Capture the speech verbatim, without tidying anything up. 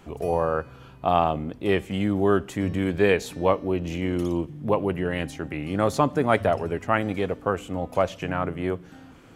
Or um, if you were to do this, what would you, what would your answer be? You know, something like that, where they're trying to get a personal question out of you.